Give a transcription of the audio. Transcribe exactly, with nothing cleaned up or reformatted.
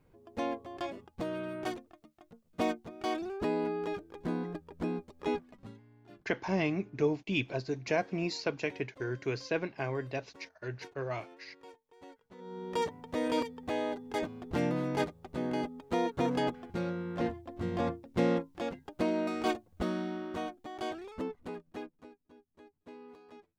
Trepang dove deep as the Japanese subjected her to a seven-hour depth charge barrage.